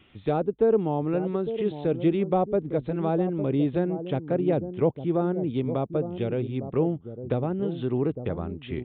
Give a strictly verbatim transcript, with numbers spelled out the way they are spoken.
زِیٛادٕ تر معاملَن منٛز چھِ سرجری باپتھ گژھَن والٮ۪ن مریضَن چکر یا درٛۄکھ یِوان، ییٚمہِ باپتھ جرٲحی برٛونٛہہ دوا نِنٕچ ضروٗرت پٮ۪وان چھِ۔